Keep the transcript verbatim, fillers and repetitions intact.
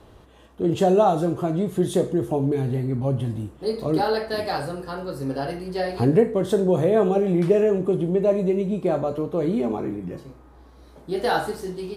तो इंशाल्लाह आज़म खान जी फिर से अपने फॉर्म में आ जाएंगे बहुत जल्दी। नहीं तो और क्या लगता है कि आज़म खान को जिम्मेदारी दी जाएगी? हंड्रेड परसेंट वो है हमारे लीडर है, उनको जिम्मेदारी देने की क्या बात हो, तो है ही हमारे लीडर। ये थे आसिफ सिद्दीकी।